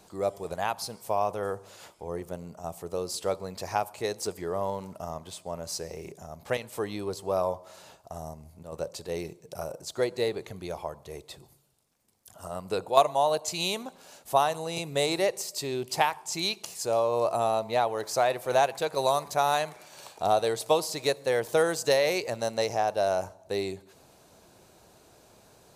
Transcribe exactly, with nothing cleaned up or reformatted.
grew up with an absent father, or even uh, for those struggling to have kids of your own, um, just want to say um, praying for you as well. Um, know that today uh, is a great day, but it can be a hard day too. Um, the Guatemala team finally made it to Tactique, so um, yeah, we're excited for that. It took a long time. Uh, they were supposed to get there Thursday, and then they had uh, they